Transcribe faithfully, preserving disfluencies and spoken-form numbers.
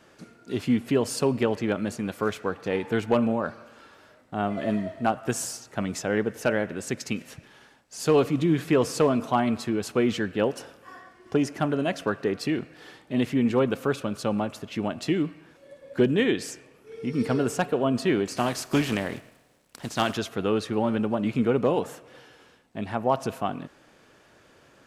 If you feel so guilty about missing the first workday, there's one more. Um, and not this coming Saturday, but the Saturday after the sixteenth. So if you do feel so inclined to assuage your guilt, please come to the next workday too. And if you enjoyed the first one so much that you want two, good news. You can come to the second one too. It's not exclusionary. It's not just for those who've only been to one. You can go to both and have lots of fun.